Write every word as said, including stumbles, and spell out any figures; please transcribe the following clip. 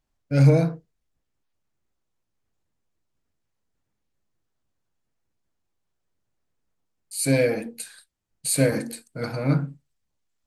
Aham. Certo, certo. Aham.